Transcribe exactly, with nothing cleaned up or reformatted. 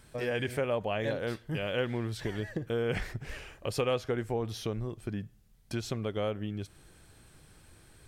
Ja, de falder og brækker. Alt. Alt, ja, alt muligt forskelligt. øh, og så er det også godt i forhold til sundhed, fordi det, som der gør, at vi egentlig